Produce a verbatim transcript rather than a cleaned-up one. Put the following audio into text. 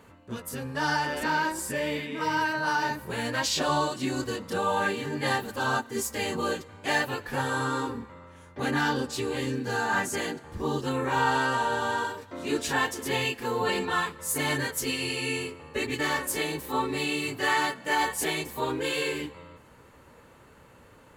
But tonight I saved my life when I showed you the door. You never thought this day would ever come. When I looked you in the eyes and pulled the rug, you tried to take away my sanity. Baby, that ain't for me, that, that ain't for me.